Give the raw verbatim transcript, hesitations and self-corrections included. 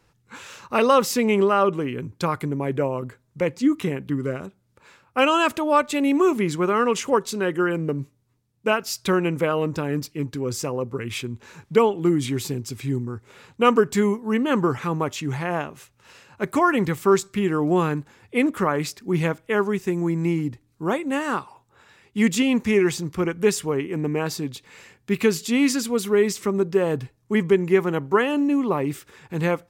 I love singing loudly and talking to my dog. Bet you can't do that. I don't have to watch any movies with Arnold Schwarzenegger in them. That's turning Valentine's into a celebration. Don't lose your sense of humor. Number two, remember how much you have. According to First Peter one, in Christ we have everything we need right now. Eugene Peterson put it this way in the Message: because Jesus was raised from the dead, we've been given a brand new life and have